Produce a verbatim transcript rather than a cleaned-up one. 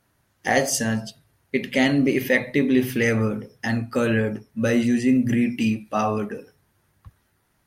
As such, it can be effectively flavored and colored by using gritty powder.